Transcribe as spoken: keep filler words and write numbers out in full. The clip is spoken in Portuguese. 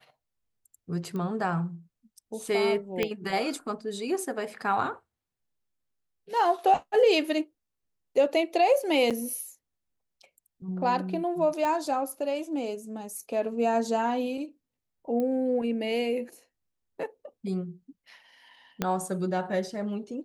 Vou te mandar. Por Você tem favor. ideia de quantos dias você vai ficar lá? Não, tô livre. Eu tenho três meses. Claro que Hum, não vou viajar os três meses, mas quero viajar aí um e meio. sim. Nossa, Budapeste é muito